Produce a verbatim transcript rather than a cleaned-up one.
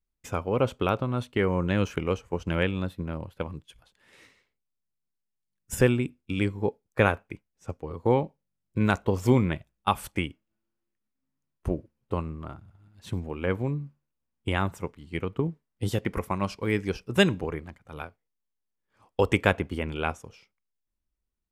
Πυθαγόρας, Πλάτωνας και ο νέος φιλόσοφος νεοέλληνας είναι ο Στέφανος Τσίπας. Θέλει λίγο κράτη, θα πω εγώ, να το δούνε αυτοί που τον συμβολεύουν, οι άνθρωποι γύρω του, γιατί προφανώς ο ίδιος δεν μπορεί να καταλάβει ότι κάτι πηγαίνει λάθος.